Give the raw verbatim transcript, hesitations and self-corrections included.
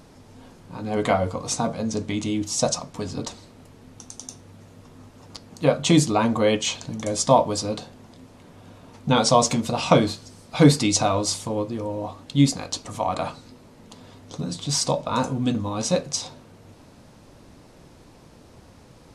And there we go, I've got the Snap N Z B D setup wizard. Yeah, choose the language, and go start wizard. Now it's asking for the host, host details for your Usenet provider. So let's just stop that, we'll minimise it.